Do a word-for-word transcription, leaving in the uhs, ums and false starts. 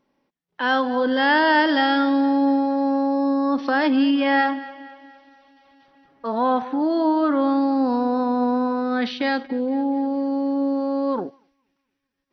أغلالا فهي غفور شكور